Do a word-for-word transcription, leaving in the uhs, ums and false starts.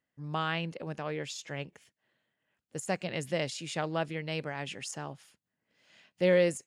mind and with all your strength. The second is this: you shall love your neighbor as yourself. There is